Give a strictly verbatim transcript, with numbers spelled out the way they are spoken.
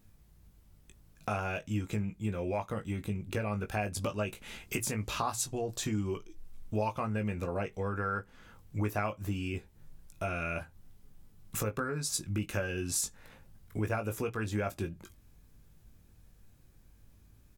uh, you can, you know, walk, or you can get on the pads, but like it's impossible to walk on them in the right order without the uh, flippers, because without the flippers, you have to